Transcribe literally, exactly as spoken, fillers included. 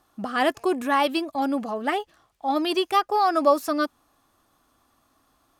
भारतको ड्राइभिङ अनुभवलाई अमेरिकाको अनुभवसँग